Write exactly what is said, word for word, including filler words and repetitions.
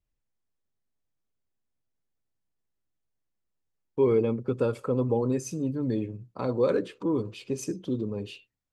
Pô, eu lembro que eu tava ficando bom nesse nível mesmo. Agora, tipo, esqueci tudo, mas.